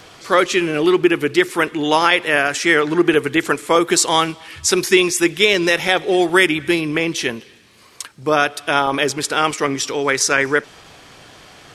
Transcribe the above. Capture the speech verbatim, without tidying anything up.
approach it in a little bit of a different light, uh, share a little bit of a different focus on some things, again, that have already been mentioned. But um, as Mister Armstrong used to always say, rep-